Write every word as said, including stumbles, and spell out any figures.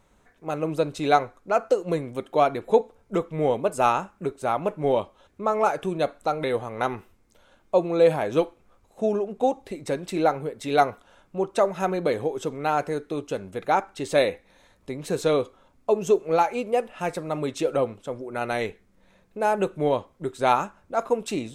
Mà nông dân Chi Lăng đã tự mình vượt qua điệp khúc được mùa mất giá, được giá mất mùa, mang lại thu nhập tăng đều hàng năm. Ông Lê Hải Dụng, khu Lũng Cút, thị trấn Chi Lăng, huyện Chi Lăng, một trong hai mươi bảy hộ trồng na theo tiêu chuẩn Việt Gáp chia sẻ, tính sơ sơ, ông Dụng lãi ít nhất hai trăm năm mươi triệu đồng trong vụ na này. Na được mùa, được giá đã không chỉ